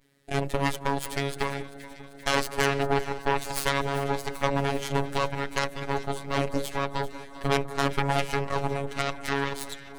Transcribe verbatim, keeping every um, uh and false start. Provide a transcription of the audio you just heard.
Into his Welsh Tuesday. As clear and away across the cinema was the culmination of Governor Kathy Hochul's nightly struggles to win confirmation of a new top jurist.